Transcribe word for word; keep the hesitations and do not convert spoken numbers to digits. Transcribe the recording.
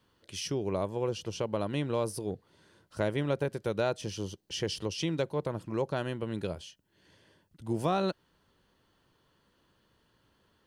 קישור, לעבור לשלושה בלמים, לא עזרו. חייבים לתת את הדעת ש-שלושים דקות אנחנו לא קיימים במגרש. תגובה